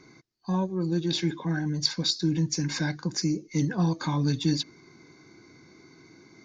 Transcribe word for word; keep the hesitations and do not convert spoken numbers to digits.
All religious requirements for students and faculty in all colleges remain.